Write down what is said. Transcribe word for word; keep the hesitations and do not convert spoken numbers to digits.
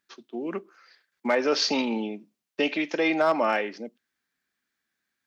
futuro, mas assim, tem que treinar mais, né?